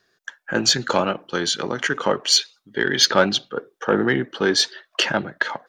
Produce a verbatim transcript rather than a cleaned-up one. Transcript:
Henson Conant plays electric harps, various kinds, but primarily plays Camac harp.